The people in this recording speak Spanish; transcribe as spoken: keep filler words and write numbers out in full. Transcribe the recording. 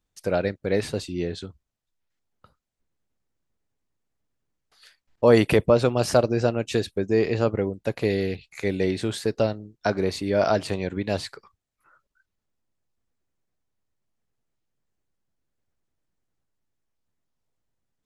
administrar empresas y eso. Oye, ¿qué pasó más tarde esa noche después de esa pregunta que, que le hizo usted tan agresiva al señor Vinasco?